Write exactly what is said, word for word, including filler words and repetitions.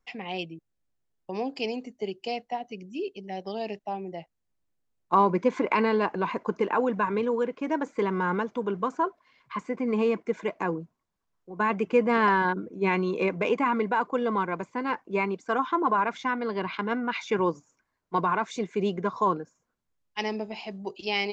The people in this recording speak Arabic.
لحم عادي. فممكن انت التركية بتاعتك دي اللي هتغير الطعم ده. اه بتفرق. انا لا لا- كنت الاول بعمله غير كده، بس لما عملته بالبصل حسيت ان هي بتفرق قوي. وبعد كده لا يعني بقيت اعمل بقى كل مره. بس انا يعني بصراحه ما بعرفش اعمل غير حمام محشي رز، ما بعرفش الفريك ده خالص. انا ما بحبه يعني.